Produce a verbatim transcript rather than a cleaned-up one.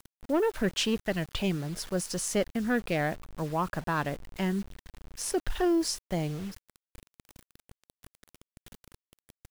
One of her chief entertainments was to sit in her garret or walk about it and suppose things.